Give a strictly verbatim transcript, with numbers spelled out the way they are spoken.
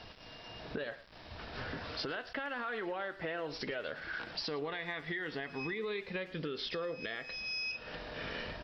There. So that's kind of how you wire panels together. So what I have here is I have a relay connected to the strobe neck.